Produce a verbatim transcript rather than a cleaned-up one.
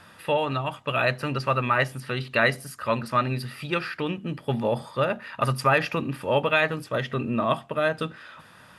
Vor- und Nachbereitung, das war dann meistens völlig geisteskrank. Das waren irgendwie so vier Stunden pro Woche, also zwei Stunden Vorbereitung, zwei Stunden Nachbereitung.